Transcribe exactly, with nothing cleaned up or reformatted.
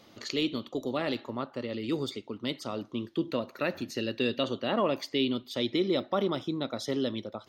oleks leidnud kogu vajaliku materjali juhuslikult metsa alt ning tuttavad kratid selle töö tasuta ära oleks teinud, sai tellija parima hinnaga selle, mida tahtis.